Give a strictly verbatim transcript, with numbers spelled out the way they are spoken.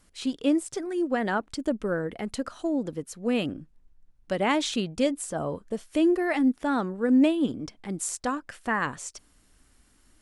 She instantly went up to the bird and took hold of its wing. But as she did so, the finger and thumb remained and stuck fast.